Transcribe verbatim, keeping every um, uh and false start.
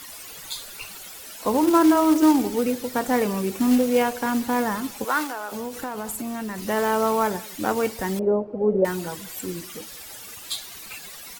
Obumma n'obuzungu buli ku katale mu bitundu bya Kampala kubanga abavubuka abasinga naddala abawala babwettanira okubulya nga busiike.